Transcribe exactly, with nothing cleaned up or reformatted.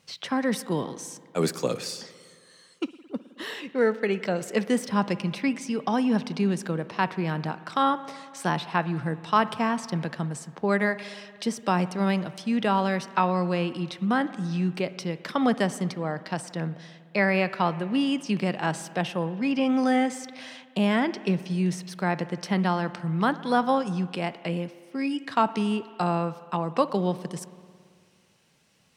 It's charter schools. I was close. You were pretty close. If this topic intrigues you, all you have to do is go to patreon.com slash have you heard podcast and become a supporter. Just by throwing a few dollars our way each month, you get to come with us into our custom area called The Weeds. You get a special reading list. And if you subscribe at the ten dollars per month level, you get a free copy of our book, A Wolf at the